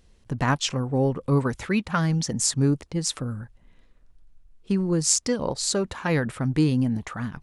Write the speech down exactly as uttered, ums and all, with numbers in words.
The bachelor rolled over three times and smoothed his fur. He was still so tired from being in the trap.